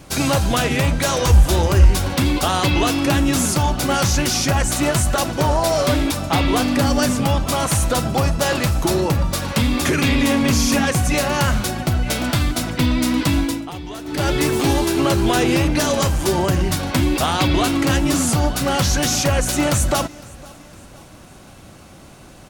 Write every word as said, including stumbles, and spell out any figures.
Над моей головой облака несут наше счастье с тобой. Облака возьмут нас с тобой далеко крыльями счастья. Облака бегут над моей головой. Облака несут наше счастье с тобой.